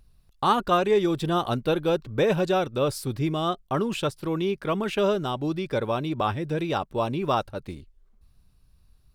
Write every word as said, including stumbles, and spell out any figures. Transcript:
આ કાર્યયોજના અંતર્ગત બે હજાર દસ સુધીમાં અણુશસ્ત્રોની ક્રમશઃ નાબૂદી કરવાની બાંહેધરી આપવાની વાત હતી.